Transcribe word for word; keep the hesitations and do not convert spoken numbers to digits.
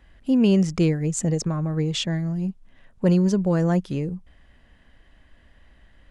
"He means dearie," said his mama reassuringly. "When he was a boy like you."